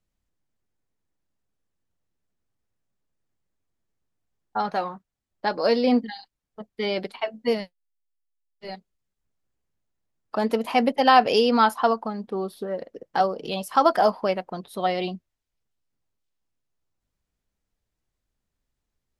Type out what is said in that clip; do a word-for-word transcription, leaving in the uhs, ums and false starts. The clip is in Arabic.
اه طبعا. طب قولي انت، كنت بتحب كنت بتحب تلعب ايه مع اصحابك وانتوا ص... او يعني اصحابك او اخواتك وانتوا صغيرين؟